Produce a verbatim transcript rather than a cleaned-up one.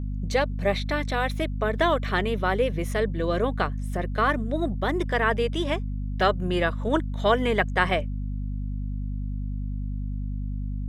जब भ्रष्टाचार से पर्दा उठाने वाले व्हिसल ब्लोअरों का सरकार मुंह बंद करा देती है तब मेरा खून खौलने लगता है।